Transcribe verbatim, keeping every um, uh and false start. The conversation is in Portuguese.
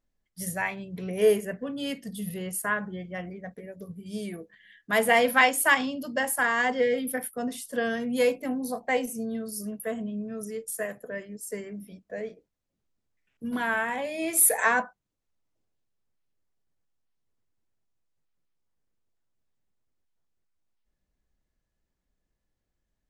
design inglês, é bonito de ver, sabe? Ele ali na beira do rio. Mas aí vai saindo dessa área e vai ficando estranho. E aí tem uns hotéisinhos, inferninhos e etcétera. E você evita aí. Mas a